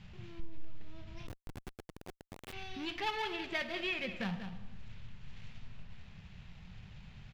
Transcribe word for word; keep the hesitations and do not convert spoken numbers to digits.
Никому нельзя довериться.